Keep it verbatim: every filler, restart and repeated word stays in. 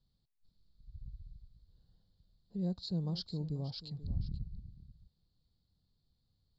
реакция машки убивашки